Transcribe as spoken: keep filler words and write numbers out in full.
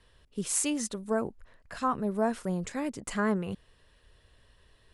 He seized a rope, caught me roughly, and tried to tie me.